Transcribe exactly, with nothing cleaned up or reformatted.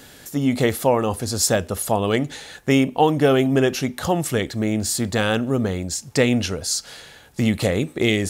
The U K Foreign Office has said the following: the ongoing military conflict means Sudan remains dangerous. The U K is